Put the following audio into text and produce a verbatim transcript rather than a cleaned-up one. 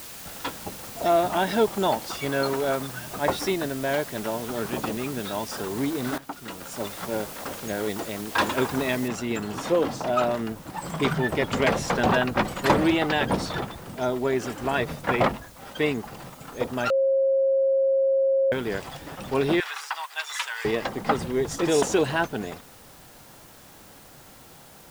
Uh, I hope not. You know, um, I've seen in America and or in England also reenactments of, uh, you know, in, in, in open-air museums. Um, people get dressed and then they reenact uh, ways of life they think it might be earlier. Well, here this is not necessary yet because we're still, it's still happening.